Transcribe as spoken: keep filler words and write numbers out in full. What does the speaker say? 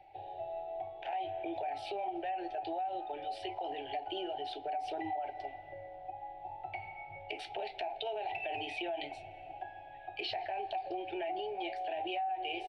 Hay un corazón verde tatuado con los ecos de los latidos de su corazón muerto. Expuesta a todas las perdiciones, ella canta junto a una niña extraviada que es